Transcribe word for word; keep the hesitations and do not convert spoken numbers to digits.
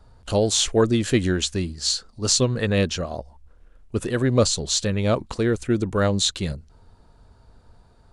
Tall, swarthy figures these, lissom and agile, with every muscle standing out clear through the brown skin.